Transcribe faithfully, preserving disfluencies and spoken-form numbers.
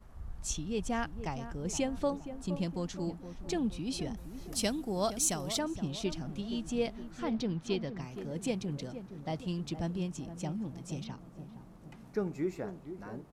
企业家改革先锋，今天播出政局选，全国小商品市场第一街汉正街的改革见证者，来听值班编辑蒋勇的介绍。政局选难，